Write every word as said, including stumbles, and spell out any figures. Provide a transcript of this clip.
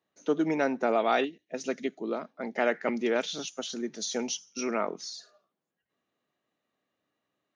El sector dominant a la vall és l'agrícola, encara que amb diverses especialitzacions zonals.